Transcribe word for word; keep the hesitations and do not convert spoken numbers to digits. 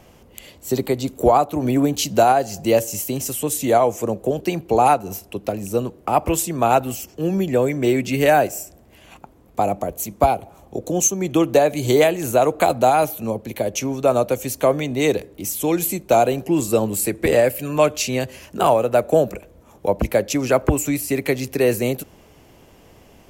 Cerca de quatro mil entidades de assistência social foram contempladas, totalizando aproximados um milhão e meio de reais. Para participar, o consumidor deve realizar o cadastro no aplicativo da Nota Fiscal Mineira e solicitar a inclusão do C P F na notinha na hora da compra. O aplicativo já possui cerca de trezentos